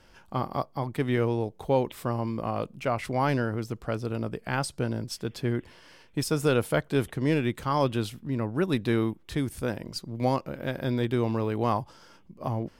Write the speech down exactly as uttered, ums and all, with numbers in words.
Uh, I'll give you a little quote from uh, Josh Weiner, who's the president of the Aspen Institute. He says that effective community colleges, you know, really do two things. One, and they do them really well. Uh,